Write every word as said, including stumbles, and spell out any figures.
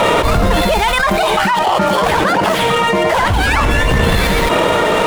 けられません。